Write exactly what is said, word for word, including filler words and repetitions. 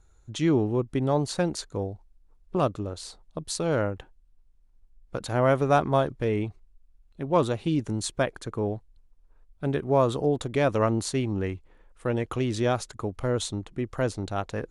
Duel would be nonsensical, bloodless, absurd. But however that might be, it was a heathen spectacle, and it was altogether unseemly for an ecclesiastical person to be present at it.